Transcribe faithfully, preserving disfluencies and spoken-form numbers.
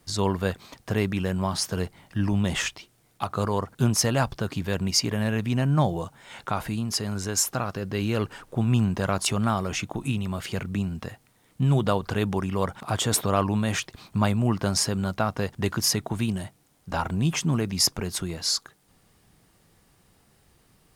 rezolve treburile noastre lumești, a căror înțeleaptă chivernisire ne revine nouă, ca ființe înzestrate de El cu minte rațională și cu inimă fierbinte. Nu dau treburilor acestora lumești mai multă însemnătate decât se cuvine, dar nici nu le disprețuiesc.